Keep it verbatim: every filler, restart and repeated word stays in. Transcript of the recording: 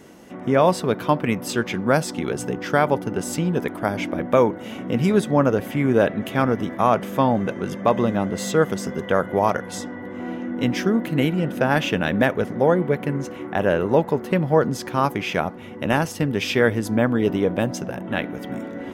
He also accompanied search and rescue as they traveled to the scene of the crash by boat, and he was one of the few that encountered the odd foam that was bubbling on the surface of the dark waters. In true Canadian fashion, I met with Laurie Wickens at a local Tim Hortons coffee shop and asked him to share his memory of the events of that night with me.